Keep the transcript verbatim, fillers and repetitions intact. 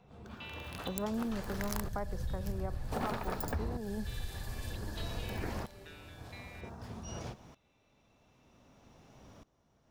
Позвони мне, позвони папе, скажи, я папу жду.